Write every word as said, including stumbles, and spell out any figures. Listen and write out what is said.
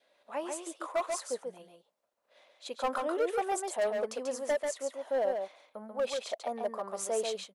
Why is he cross with me? She concluded from his tone that he was vexed with her and wished to end the conversation.